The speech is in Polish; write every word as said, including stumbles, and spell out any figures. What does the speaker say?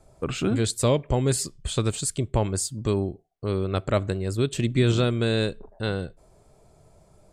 Gorszy? Wiesz co, pomysł, przede wszystkim pomysł był y, naprawdę niezły, czyli bierzemy y,